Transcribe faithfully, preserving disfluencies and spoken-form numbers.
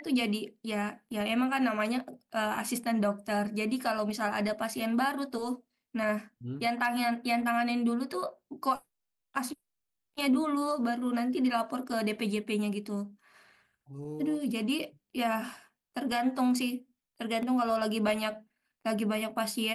tuh jadi ya ya emang kan namanya uh, asisten dokter. Jadi kalau misal ada pasien baru tuh, nah Hmm. yang tangan yang tanganin dulu tuh kok aslinya dulu, baru nanti dilapor ke D P J P-nya gitu. Oh, Aduh, jadi ya tergantung sih, tergantung kalau lagi banyak lagi banyak pasien